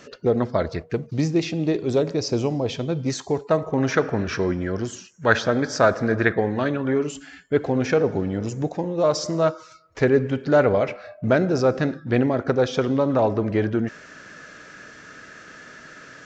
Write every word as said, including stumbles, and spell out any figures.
yaptıklarını fark ettim. Biz de şimdi özellikle sezon başlarında Discord'dan konuşa konuşa oynuyoruz. Başlangıç saatinde direkt online oluyoruz ve konuşarak oynuyoruz. Bu konuda aslında tereddütler var. Ben de zaten benim arkadaşlarımdan da aldığım geri dönüş